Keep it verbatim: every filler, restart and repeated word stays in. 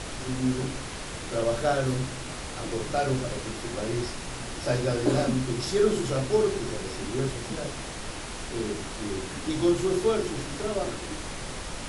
vivido, trabajaron, aportaron para que este país salga adelante, hicieron sus aportes a la seguridad social, eh, eh, y con su esfuerzo, su trabajo,